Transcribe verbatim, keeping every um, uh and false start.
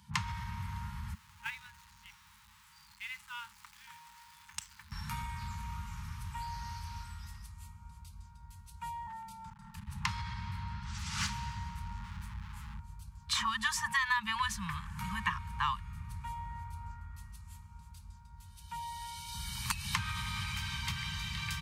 球就是在那边，为什么你会打不到？